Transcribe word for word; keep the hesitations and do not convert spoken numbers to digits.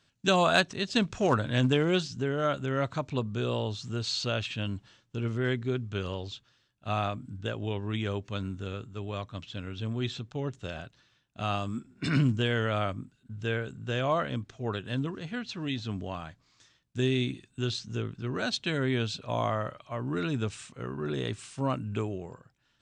No, it's important, and there is there are there are a couple of bills this session that are very good bills um, that will reopen the, the welcome centers, and we support that. Um, they're um, they're they are important, and the, here's the reason why: the this the the rest areas are are really the are really a front door